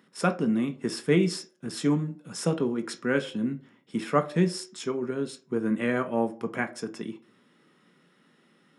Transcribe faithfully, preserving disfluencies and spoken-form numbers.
Suddenly, his face assumed a subtle expression. He shrugged his shoulders with an air of perplexity.